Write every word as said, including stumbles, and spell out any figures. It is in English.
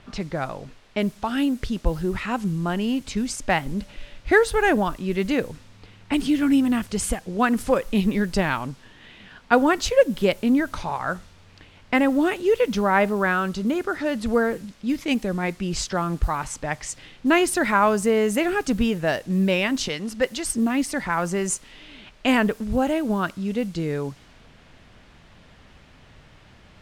to go and find people who have money to spend. Here's what I want you to do. And you don't even have to set one foot in your town. I want you to get in your car and I want you to drive around to neighborhoods where you think there might be strong prospects, nicer houses. They don't have to be the mansions, but just nicer houses. And what I want you to do